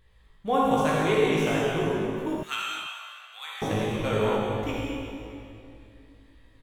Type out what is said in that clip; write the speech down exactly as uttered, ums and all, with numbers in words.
মই সঁচাকৈয়ে এই চাৰ্টটো খুব ভাল পাওঁ। মই বিচাৰি থকা ৰং ঠিক।